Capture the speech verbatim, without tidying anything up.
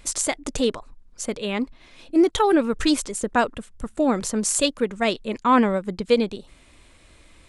"Set the table," said Anne, in the tone of a priestess about to perform some sacred rite in honor of a divinity.